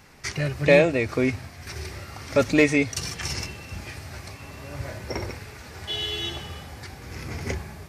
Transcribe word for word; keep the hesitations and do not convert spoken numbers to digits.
Tail देखो ही पतली सी।